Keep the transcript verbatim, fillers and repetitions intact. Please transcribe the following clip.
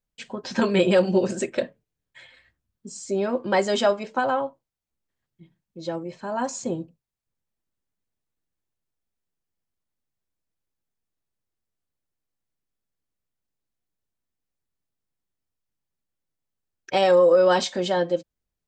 Escuto também a música. Sim, eu- mas eu já ouvi falar, já ouvi falar sim. É, eu, eu acho que eu já devo.